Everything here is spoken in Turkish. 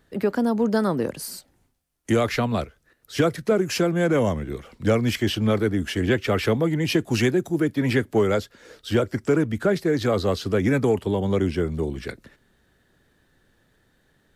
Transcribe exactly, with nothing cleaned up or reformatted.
Gökhan Abur'dan alıyoruz. İyi akşamlar. Sıcaklıklar yükselmeye devam ediyor. Yarın iç kesimlerde de yükselecek. Çarşamba günü ise kuzeyde kuvvetlenecek Poyraz. Sıcaklıkları birkaç derece azalsa da yine de ortalamaları üzerinde olacak.